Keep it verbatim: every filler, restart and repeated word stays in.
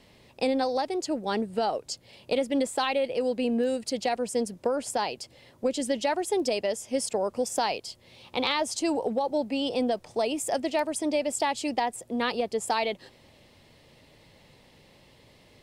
In an eleven to one vote, it has been decided it will be moved to Jefferson's birth site, which is the Jefferson Davis Historical Site. And as to what will be in the place of the Jefferson Davis statue, that's not yet decided.